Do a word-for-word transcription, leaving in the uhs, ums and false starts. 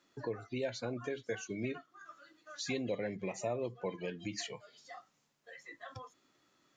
Pocos días antes de asumir, siendo reemplazado por Del Viso.